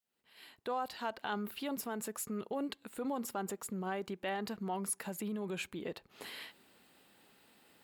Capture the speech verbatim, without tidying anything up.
Dort hat am vierundzwanzigsten und fünfundzwanzigsten Mai die Band Monks Casino gespielt.